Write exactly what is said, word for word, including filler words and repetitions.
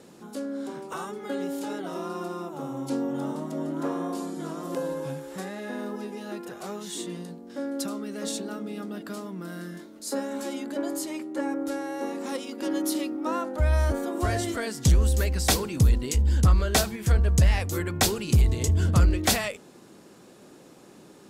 I'm really fed up, oh no, no, no. Her hair wavy like the ocean. Told me that she love me, I'm like, oh man. Said, how you gonna take that back? How you gonna take my breath away? Fresh pressed juice, make a smoothie with it. I'ma love you from the back where the booty hit it. I'm the cat.